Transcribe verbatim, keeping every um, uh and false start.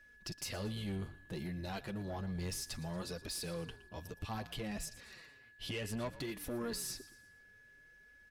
to tell you that you're not going to want to miss tomorrow's episode of the podcast. He has an update for us.